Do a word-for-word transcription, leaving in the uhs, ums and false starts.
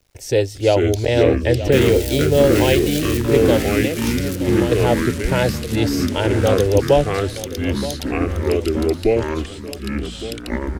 It says Yahoo Mail. Enter your email I D. Click on next. You might have to pass this I'm not a robot.